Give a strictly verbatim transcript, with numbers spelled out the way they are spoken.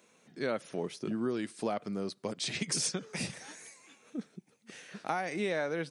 Yeah, I forced it. You're really flapping those butt cheeks. I yeah, there's